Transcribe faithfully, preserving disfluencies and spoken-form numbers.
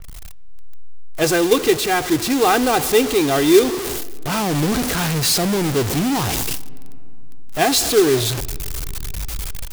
As I look at chapter two, I'm not thinking, are you? Wow, Mordecai is someone to be like. Esther is